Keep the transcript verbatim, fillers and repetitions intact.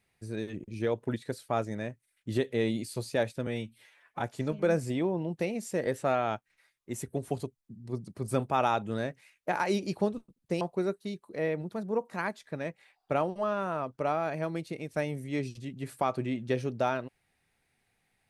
eh, geopolíticas fazem, né? E, ge- eh, e sociais também. Aqui no Sim. Brasil não tem esse, essa, esse conforto pro, pro desamparado, né? E, aí- e quando tem uma coisa que é muito mais burocrática, né? Para uma, para realmente entrar em vias de, de fato de, de ajudar